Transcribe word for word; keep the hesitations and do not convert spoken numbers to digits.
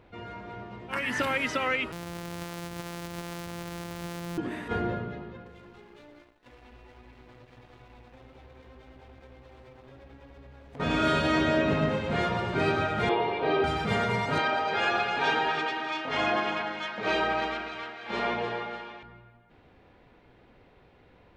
Sorry, sorry, sorry.